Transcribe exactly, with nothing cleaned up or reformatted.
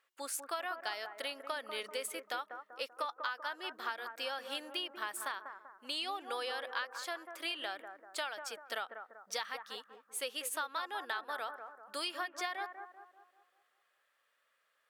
ପୁଷ୍କର ଗାୟତ୍ରୀଙ୍କ ନିର୍ଦ୍ଦେଶିତ ଏକ ଆଗାମୀ ଭାରତୀୟ ହିନ୍ଦୀ ଭାଷା ନିଓ ନୋୟର ଆକ୍ସନ ଥ୍ରିଲର ଚଳଚ୍ଚିତ୍ର, ଯାହାକି ସେହି ସମାନ ନାମର ଦୁଇ ହଜାର